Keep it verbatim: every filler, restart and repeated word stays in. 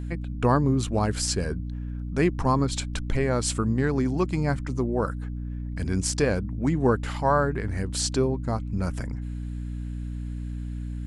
Dharmu's wife said, "They promised to pay us for merely looking after the work, and instead we worked hard and have still got nothing."